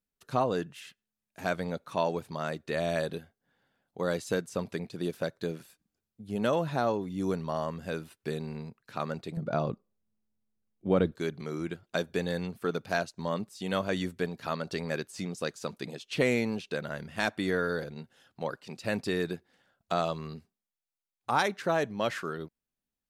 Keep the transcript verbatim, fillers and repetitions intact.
college having a call with my dad where I said something to the effect of, you know how you and Mom have been commenting about what a good mood I've been in for the past months? You know how you've been commenting that it seems like something has changed and I'm happier and more contented? Um, I tried mushrooms